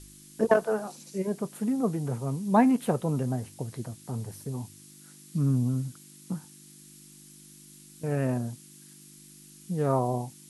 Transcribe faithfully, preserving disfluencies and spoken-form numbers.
いや、だえっと、次の便だから、毎日は飛んでない飛行機だったんですよ。うん。ええ。いやー